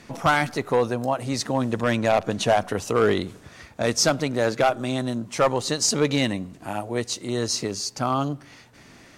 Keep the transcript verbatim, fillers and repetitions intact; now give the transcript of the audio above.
practical than what he's going to bring up in chapter three. Uh, it's something that has got man in trouble since the beginning, uh, which is his tongue.